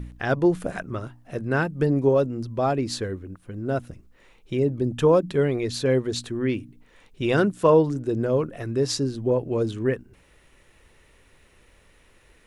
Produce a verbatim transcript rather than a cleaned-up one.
Abu Fatma had not been Gordon's body servant for nothing. He had been taught during his service to read. He unfolded the note, and this is what was written.